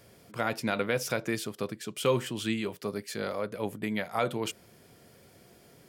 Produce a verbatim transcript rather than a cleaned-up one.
een praatje na de wedstrijd is, of dat ik ze op social zie, of dat ik ze over dingen uithoor.